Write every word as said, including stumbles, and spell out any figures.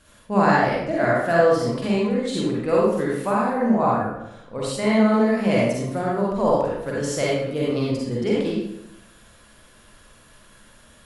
Why, there are fellows in Cambridge who would go through fire and water, or stand on their heads in front of a pulpit for the sake of getting into the dickey.